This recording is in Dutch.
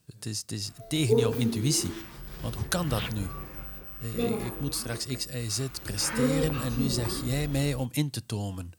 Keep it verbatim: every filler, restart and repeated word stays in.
Het is, het is tegen jouw intuïtie. Want hoe kan dat nu? Ik moet straks X, Y, Z presteren en nu zeg jij mij om in te tomen.